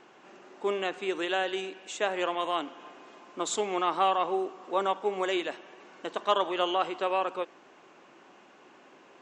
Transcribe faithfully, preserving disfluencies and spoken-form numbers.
كنا في ظلال شهر رمضان نصوم نهاره ونقوم ليله نتقرب إلى الله تبارك وتعالى